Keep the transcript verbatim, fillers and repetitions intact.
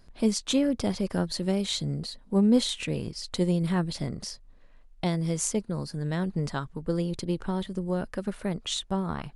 His geodetic observations were mysteries to the inhabitants, and his signals in the mountaintop were believed to be part of the work of a French spy.